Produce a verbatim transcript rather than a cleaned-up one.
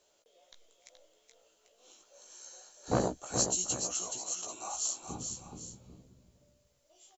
простите пожалуйста нас